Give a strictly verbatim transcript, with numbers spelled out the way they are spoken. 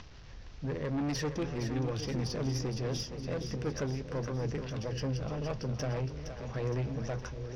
The administrative review was in its early stages, and typically problematic transactions are often tied to hiring and luck.